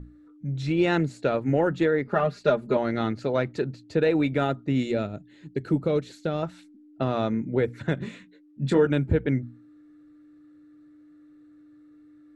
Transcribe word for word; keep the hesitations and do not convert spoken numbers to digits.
G M stuff, more Jerry Krause stuff going on. So like t- today we got the uh, the Kukoc stuff um, with Jordan and Pippen